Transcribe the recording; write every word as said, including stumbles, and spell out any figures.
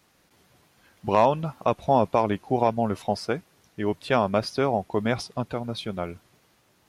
Brown apprend à parler couramment le français et obtient un master en commerce international.